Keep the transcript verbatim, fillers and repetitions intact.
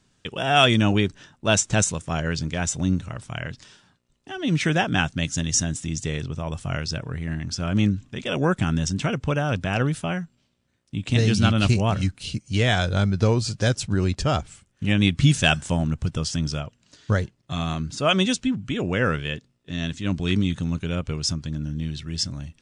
well, you know, we have less Tesla fires and gasoline car fires. I'm not even sure that math makes any sense these days with all the fires that we're hearing. So, I mean, they got to work on this and try to put out a battery fire. You can't. They, there's not enough water. You can't, yeah, I mean, those. That's really tough. You're gonna need P FAB foam to put those things out. Right. Um. So, I mean, just be be aware of it. And if you don't believe me, you can look it up. It was something in the news recently.